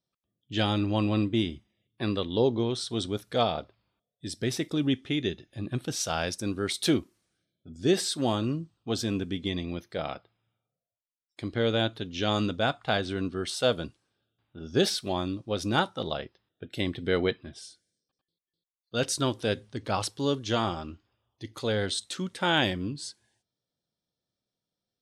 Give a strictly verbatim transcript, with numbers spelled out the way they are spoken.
John one one b, and the Logos was with God, is basically repeated and emphasized in verse two. This one was in the beginning with God. Compare that to John the Baptizer in verse seven. This one was not the light, but came to bear witness. Let's note that the Gospel of John declares two times